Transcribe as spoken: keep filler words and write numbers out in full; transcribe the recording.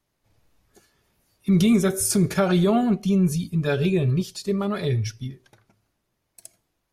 Im Gegensatz zum Carillon dienen sie in der Regel nicht dem manuellen Spiel.